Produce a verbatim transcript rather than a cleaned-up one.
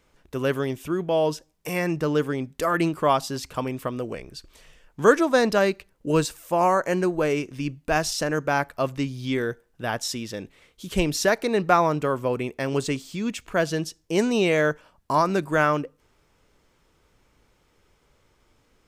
delivering through balls and delivering darting crosses coming from the wings. Virgil van Dijk was far and away the best center back of the year that season. He came second in Ballon d'Or voting and was a huge presence in the air, on the ground,